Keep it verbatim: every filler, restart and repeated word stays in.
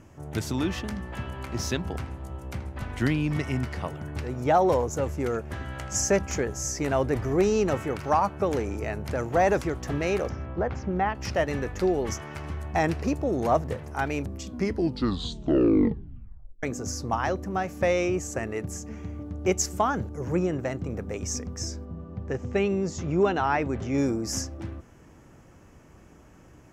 The solution is simple. Dream in color. The yellows of your citrus, you know, the green of your broccoli and the red of your tomatoes. Let's match that in the tools. And people loved it. I mean, people just brings a smile to my face, and it's, it's fun reinventing the basics. The things you and I would use